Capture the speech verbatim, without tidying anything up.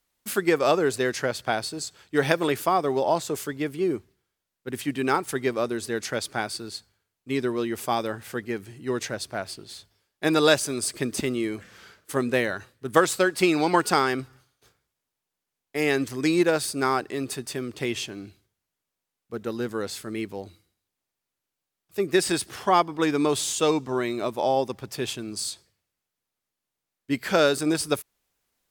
Forgive others their trespasses, your heavenly Father will also forgive you. But if you do not forgive others their trespasses, neither will your Father forgive your trespasses. And the lessons continue from there. But verse thirteen, one more time. And lead us not into temptation, but deliver us from evil. I think this is probably the most sobering of all the petitions. Because, and this is the